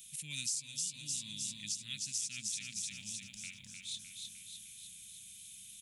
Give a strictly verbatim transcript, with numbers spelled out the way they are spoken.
For the soul alone is not the subject of all the powers.